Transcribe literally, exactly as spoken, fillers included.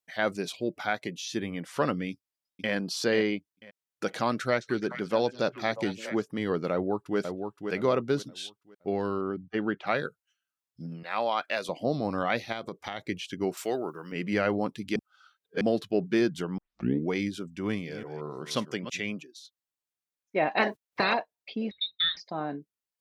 have this whole package sitting in front of me and say the contractor that developed that package with me or that I worked with, I worked with, they go out of business or they retire. Now, I, as a homeowner, I have a package to go forward, or maybe I want to get multiple bids or ways of doing it, or, or something changes. Yeah, and that piece on